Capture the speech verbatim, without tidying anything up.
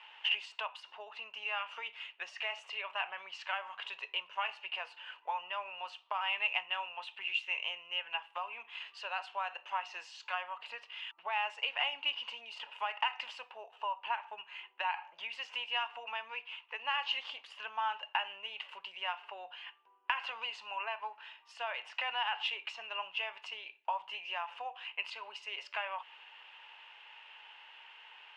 She stopped supporting D D R three, the scarcity of that memory skyrocketed in price because, well, no one was buying it and no one was producing it in near enough volume, so that's why the prices skyrocketed. Whereas if A M D continues to provide active support for a platform that uses D D R four memory, then that actually keeps the demand and need for D D R four at a reasonable level, so it's gonna actually extend the longevity of D D R four until we see it skyrocket.